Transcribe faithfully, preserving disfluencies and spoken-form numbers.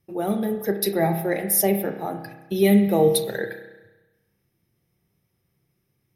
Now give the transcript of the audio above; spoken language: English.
well-known cryptographer and cypherpunk Ian Goldberg.